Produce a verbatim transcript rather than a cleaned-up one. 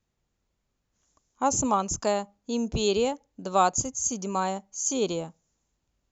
османская империя двадцать седьмая серия